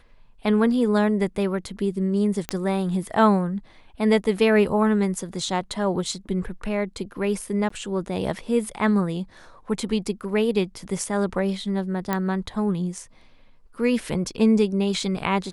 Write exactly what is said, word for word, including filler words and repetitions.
and when he learned that they were to be the means of delaying his own, and that the very ornaments of the chateau which had been prepared to grace the nuptial day of his Emily were to be degraded to the celebration of Madame Montoni's, grief and indignation agitated